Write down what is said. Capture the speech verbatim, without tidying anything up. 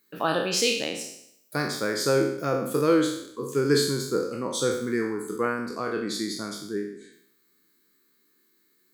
of I W C, please. Thanks, Faye. So um, for those of the listeners that are not so familiar with the brand, I W C stands for the